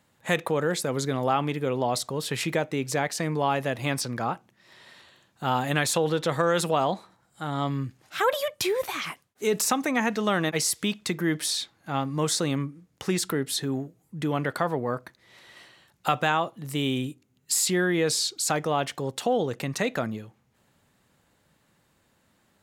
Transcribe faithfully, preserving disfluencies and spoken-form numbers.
headquarters that was going to allow me to go to law school. So she got the exact same lie that Hansen got. Uh, and I sold it to her as well. Um, How do you do that? It's something I had to learn. And I speak to groups, uh, mostly in police groups who do undercover work, about the serious psychological toll it can take on you.